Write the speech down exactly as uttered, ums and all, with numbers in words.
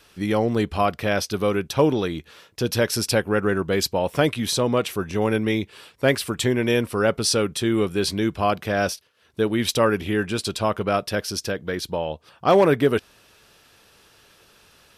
the only podcast devoted totally to Texas Tech Red Raider baseball. Thank you so much for joining me. Thanks for tuning in for episode two of this new podcast that we've started here just to talk about Texas Tech baseball. I want to give a